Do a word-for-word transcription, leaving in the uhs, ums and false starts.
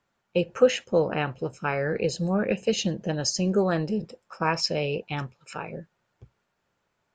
A push-pull amplifier is more efficient than a single-ended Class A amplifier.